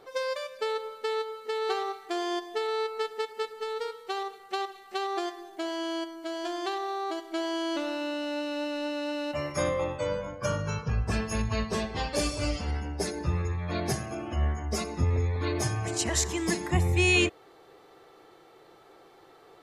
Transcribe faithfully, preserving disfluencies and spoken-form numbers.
чашки на кофе.